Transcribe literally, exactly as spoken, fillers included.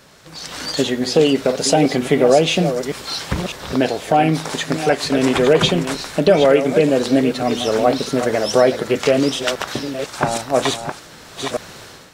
As you can see, you've got the same configuration, the metal frame which can flex in any direction, and don't worry, you can bend that as many times as you like, it's never going to break or get damaged. Uh, I'll just